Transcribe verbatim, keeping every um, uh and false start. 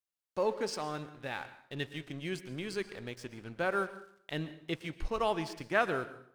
Focus on that. And if you can use the music, it makes it even better. And if you put all these together,